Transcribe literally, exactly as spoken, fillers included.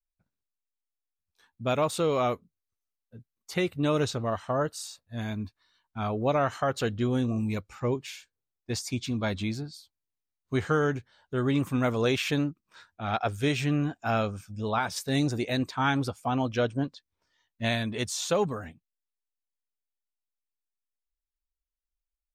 but also uh, take notice of our hearts and uh, what our hearts are doing when we approach this teaching by Jesus. We heard the reading from Revelation, uh, a vision of the last things, of the end times, the final judgment, and it's sobering.